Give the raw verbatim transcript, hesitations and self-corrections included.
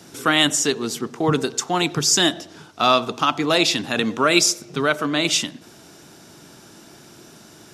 France, it was reported that twenty percent of the population had embraced the Reformation.